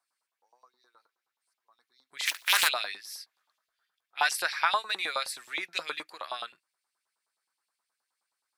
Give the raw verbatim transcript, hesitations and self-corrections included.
We should analyze as to how many of us read the Holy Quran